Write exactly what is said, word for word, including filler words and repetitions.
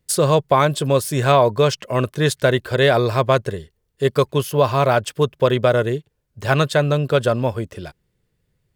ଉଣେଇଶଶହ ପାଞ୍ଚ ମସିହା ଅଗଷ୍ଟ ଅଣତିରିଶ ତାରିଖରେ ଆହ୍ଲାବାଦରେ ଏକ କୁଶୱାହା ରାଜପୁତ ପରିବାରରେ ଧ୍ୟାନଚାନ୍ଦଙ୍କ ଜନ୍ମ ହୋଇଥିଲା ।